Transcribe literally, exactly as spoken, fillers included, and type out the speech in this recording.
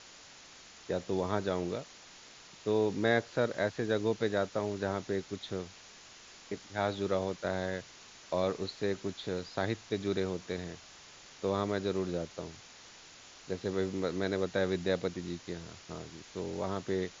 या तो वहाँ जाऊँगा। तो मैं अक्सर ऐसे जगहों पे जाता हूँ जहाँ पे कुछ इतिहास जुड़ा होता है और उससे कुछ साहित्य जुड़े होते हैं, तो वहाँ मैं ज़रूर जाता हूँ। जैसे भाई म- मैंने बताया विद्यापति जी के यहाँ, हाँ जी, तो वहाँ पे